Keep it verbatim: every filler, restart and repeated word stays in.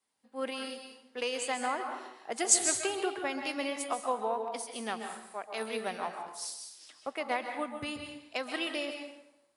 Puri place and all, uh, just fifteen to twenty minutes of a walk is enough for every one of us. Okay, that would be every day